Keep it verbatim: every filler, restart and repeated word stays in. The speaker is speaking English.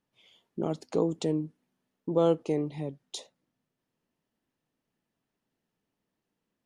Northampton, Birkenhead.